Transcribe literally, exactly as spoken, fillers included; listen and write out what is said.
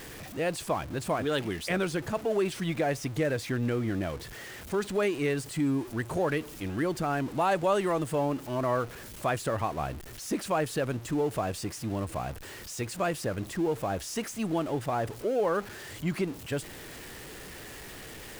That's fine. That's fine. We like weird stuff. And there's a couple ways for you guys to get us your Know Your Note. First way is to record it in real time, live while you're on the phone on our five-star hotline. six five seven, two oh five, six one oh five. six five seven, two oh five, six one oh five. Or you can just